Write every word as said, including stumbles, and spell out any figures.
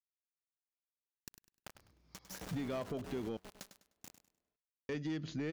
네가 복되고 내 집 내